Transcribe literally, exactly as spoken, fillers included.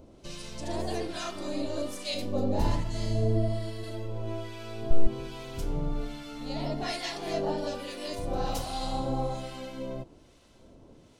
Czasem pokój ludzkiej pogardy.